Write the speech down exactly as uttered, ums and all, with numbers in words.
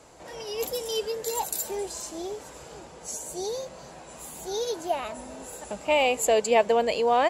You can even get two sea, sea, sea gems. Okay, so do you have the one that you want?